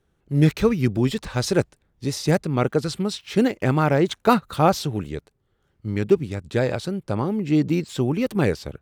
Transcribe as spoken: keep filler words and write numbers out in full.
مےٚ کھیوٚو یہ بوٗزتھ حسرت ز صحت مرکزس منٛز چھنہٕ ایم آر آیی ہٕچ کانٛہہ خاص سہولیت۔ مےٚ دوٚپ یتھ جایہ آسن تمام جدید سہولیات میسر۔